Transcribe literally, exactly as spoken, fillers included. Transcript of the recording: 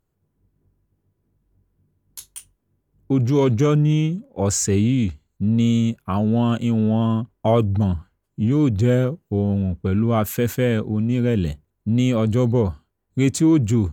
Ojú ọjọ́ ní ọ̀sẹ̀ yìí ní àwọn ìwọ̀n ọgbọ̀n yóò jẹ́ oòrùn pẹ̀lú afẹ́fẹ́ onírẹ̀lẹ̀. Ní Ọjọ́bọ̀, retí òjò